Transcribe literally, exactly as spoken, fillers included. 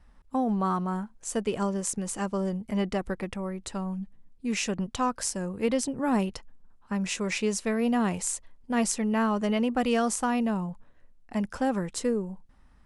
"Oh, Mamma," said the eldest Miss Evelyn in a deprecatory tone, "you shouldn't talk so. It isn't right. I'm sure she is very nice, nicer now than anybody else I know, and clever too."